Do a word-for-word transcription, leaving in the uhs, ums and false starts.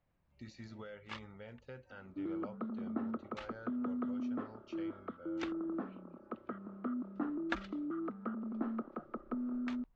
This is where he invented and developed the multi-wired proportional chamber.